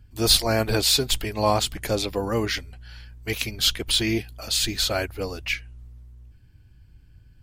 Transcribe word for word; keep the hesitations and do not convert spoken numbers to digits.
This land has since been lost because of erosion, making Skipsea a seaside village.